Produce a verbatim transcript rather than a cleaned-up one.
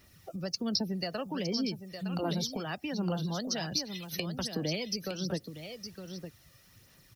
Vaig començar fent teatre al col·legi, a les escolàpies, amb les monges, fent pastorets i coses de...